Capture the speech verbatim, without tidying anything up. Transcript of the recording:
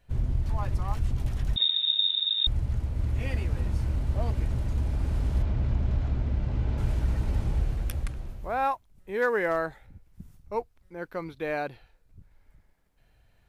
Lights off. Anyways, okay. Well, here we are. Oh, there comes Dad.